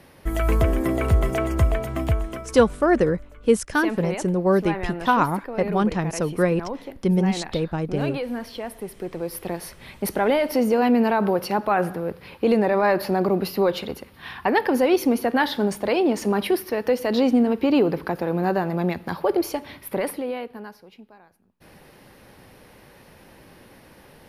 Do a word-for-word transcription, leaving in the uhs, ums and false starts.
Still further, his confidence in the worthy Picard, at one time so great, diminished day by day. Многие из нас часто испытывают стресс, не справляются с делами на работе, опаздывают или нарываются на грубость в очереди. Однако в зависимости от нашего настроения, самочувствия, то есть от жизненного периода, в котором мы на данный момент находимся, стресс влияет на нас очень по-разному.